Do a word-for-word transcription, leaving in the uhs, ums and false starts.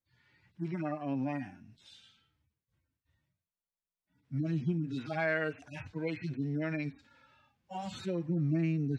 even our own lands. Many human desires, aspirations, and yearnings also remain the